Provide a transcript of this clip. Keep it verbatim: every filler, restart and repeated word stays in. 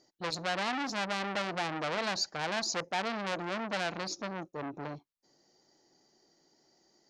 Les baranes a banda i banda de l'escala separen l'orient de la resta del temple.